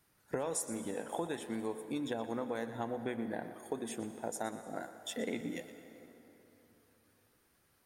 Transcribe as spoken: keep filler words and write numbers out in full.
راست می‌گه، خودش می‌گفت این جوونا باید همو ببینن، خودشون پسند کنن، چه عیبیه؟